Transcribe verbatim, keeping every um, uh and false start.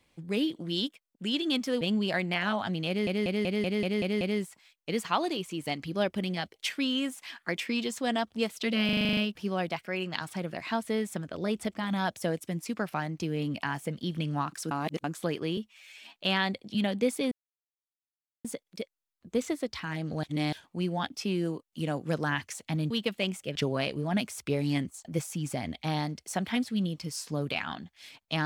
great week leading into the thing we are now. I mean, it is, it is, it is, it is, it is, it is, it is, it is holiday season. People are putting up trees. Our tree just went up yesterday. People are decorating the outside of their houses. Some of the lights have gone up. So it's been super fun doing uh, some evening walks with dogs lately. And, you know, this is, this is a time when we want to, you know, relax and in the week of Thanksgiving, joy, we want to experience the season. And sometimes we need to slow down and